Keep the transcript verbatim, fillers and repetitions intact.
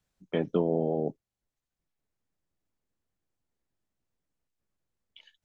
えっと、